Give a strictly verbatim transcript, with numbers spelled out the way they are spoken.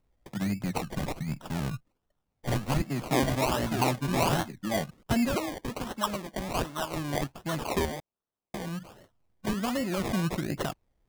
Maybe the Destiny Code. And Whitney told Ryan how to write it, yeah. I know this is one of the things I really like myself. We really listen to each other.